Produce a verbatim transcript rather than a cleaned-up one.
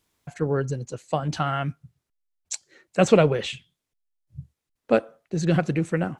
afterwards and it's a fun time. That's what I wish. But this is going to have to do for now.